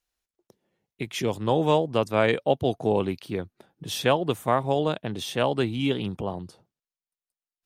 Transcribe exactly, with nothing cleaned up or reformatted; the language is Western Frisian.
Ik sjoch no wol dat wy op elkoar lykje, deselde foarholle en deselde hierynplant.